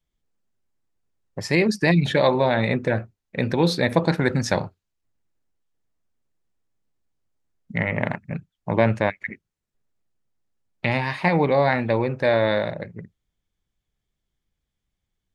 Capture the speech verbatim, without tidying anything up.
بس هي بس يعني ان شاء الله يعني انت انت بص يعني فكر في الاثنين سوا. يعني والله انت يعني هحاول اه يعني لو انت